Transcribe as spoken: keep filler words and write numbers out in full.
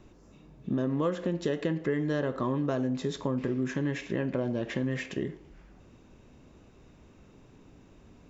Members can check and print their account balances, contribution history and transaction history.